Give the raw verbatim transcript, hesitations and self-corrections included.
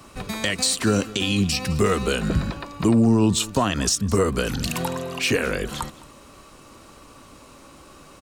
Extra aged bourbon. The world's finest bourbon. Share it.